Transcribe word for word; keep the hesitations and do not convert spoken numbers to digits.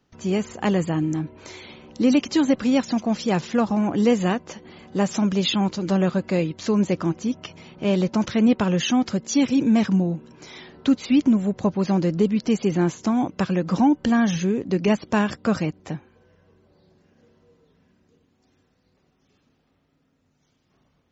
à Lausanne. Les lectures et prières sont confiées à Florent Lesat. L'Assemblée chante dans le recueil Psaumes et Cantiques et elle est entraînée par le chantre Thierry Mermot. Tout de suite, nous vous proposons de débuter ces instants par le grand plein jeu de Gaspard Corrette.